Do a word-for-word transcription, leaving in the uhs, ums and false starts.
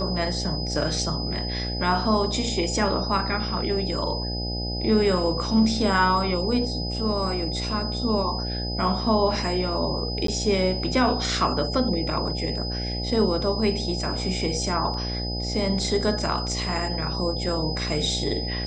重在省则省嘛。然后去学校的话，刚好又有又有空调，有位置坐，有插座，然后还有一些比较好的氛围吧，我觉得，所以我都会提早去学校，先吃个早餐，然后就开始